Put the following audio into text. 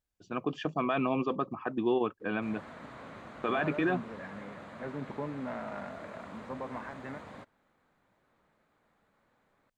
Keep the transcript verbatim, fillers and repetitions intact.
بس انا كنتش افهم بقى ان هو مظبط مع حد جوه الكلام ده. لا فبعد كده لازم يعني لازم تكون آه، مظبط مع حد هناك.